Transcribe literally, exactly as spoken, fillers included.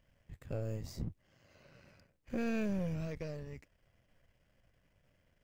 because I gotta